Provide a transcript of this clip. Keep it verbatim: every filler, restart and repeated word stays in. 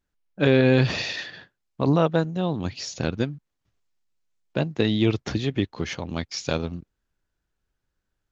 Ee, Vallahi ben ne olmak isterdim? Ben de yırtıcı bir kuş olmak isterdim.